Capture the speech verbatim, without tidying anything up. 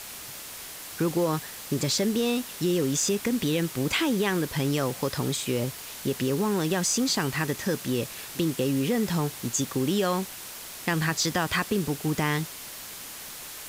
如果你的身边也有一些跟别人不太一样的朋友或同学，也别忘了要欣赏他的特别，并给予认同以及鼓励哦，让他知道他并不孤单。